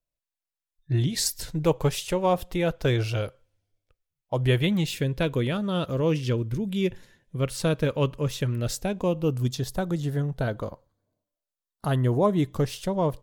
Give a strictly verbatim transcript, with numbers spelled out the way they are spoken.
List do kościoła w Tyatyrze. Objawienie świętego Jana, rozdział drugi, wersety od osiemnastego do dwudziestego dziewiątego. Aniołowi kościoła w